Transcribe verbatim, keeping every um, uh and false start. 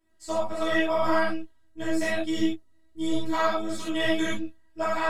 สอบประสบความหนึ่งแสนกียิงข่าวสุดใหญ่ขึ้นราคา